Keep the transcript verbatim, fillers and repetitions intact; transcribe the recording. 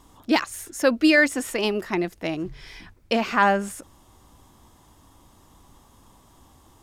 Yes. So beer is the same kind of thing. It has